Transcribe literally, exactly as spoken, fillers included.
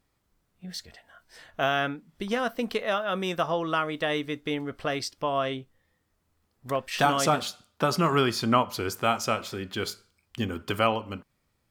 He was good in that. Um, but yeah, I think it. I mean, the whole Larry David being replaced by Rob Schneider. That's actually, that's not really synopsis. That's actually just, you know, development.